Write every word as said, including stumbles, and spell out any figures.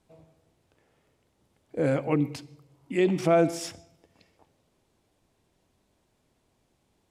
Und jedenfalls